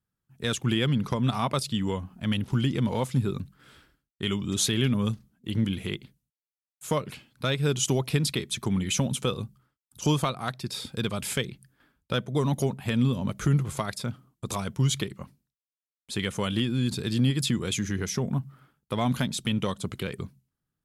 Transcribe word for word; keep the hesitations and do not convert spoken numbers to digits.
Er at skulle lære mine kommende arbejdsgivere at manipulere med offentligheden, eller ud at sælge noget, ingen ville have. Folk, der ikke havde det store kendskab til kommunikationsfaget, troede fejlagtigt, at det var et fag, der i bund og grund handlede om at pynte på fakta og dreje budskaber. Sikkert foranlediget af de negative associationer, der var omkring spindoktorbegrebet.